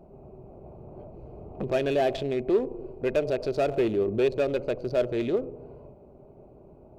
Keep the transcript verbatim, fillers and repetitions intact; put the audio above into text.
And finally, action need to return success or failure. Based on that success or failure,